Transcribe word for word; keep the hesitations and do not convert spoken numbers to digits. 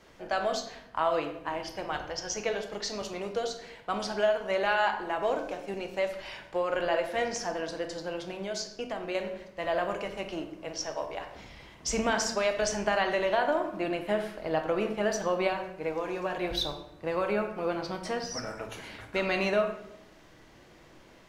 Presentamos a hoy, a este martes, así que en los próximos minutos vamos a hablar de la labor que hace UNICEF por la defensa de los derechos de los niños y también de la labor que hace aquí, en Segovia. Sin más, voy a presentar al delegado de UNICEF en la provincia de Segovia, Gregorio Barriuso. Gregorio, muy buenas noches. Buenas noches. Bienvenido.